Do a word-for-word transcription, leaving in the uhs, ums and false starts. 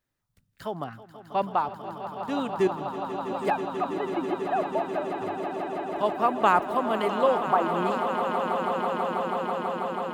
เข้ามาความบาปดื้อดึงอยากพอความบาปเข้ามาในโลกใบนี้